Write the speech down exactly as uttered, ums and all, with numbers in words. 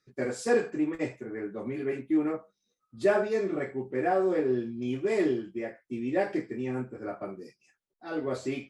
el tercer trimestre del dos mil veintiuno ya habían recuperado el nivel de actividad que tenían antes de la pandemia. Algo así